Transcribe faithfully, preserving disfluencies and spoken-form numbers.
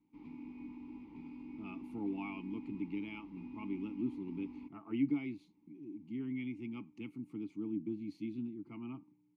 uh, for a while and looking to get out and probably let loose a little bit. Are, are you guys gearing anything up different for this really busy season that you're coming up?